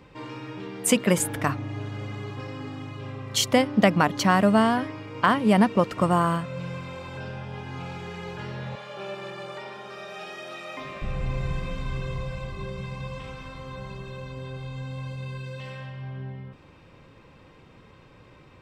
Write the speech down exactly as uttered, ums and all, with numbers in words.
Cyklistka. Čte Dagmar Čárová a Jana Plotková.